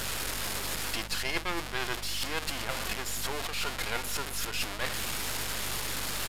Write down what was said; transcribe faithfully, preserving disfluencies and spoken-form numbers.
Die Trebel bildet hier die historische Grenze zwischen Meck